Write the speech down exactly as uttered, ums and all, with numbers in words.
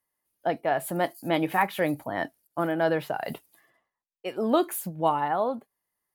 like a cement manufacturing plant on another side. It looks wild,